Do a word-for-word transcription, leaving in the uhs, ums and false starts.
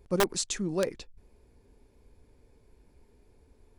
but it was too late.